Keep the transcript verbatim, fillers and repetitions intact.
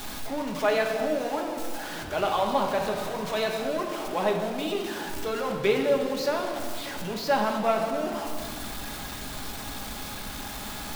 kun fayakun. Kalau Allah kata kun fayakun, wahai bumi, tolong bela Musa. Musa hambaku.